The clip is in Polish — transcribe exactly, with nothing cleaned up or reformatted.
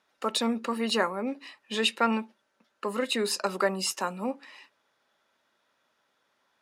"Poczem powiedziałem, żeś pan powrócił z Afganistanu."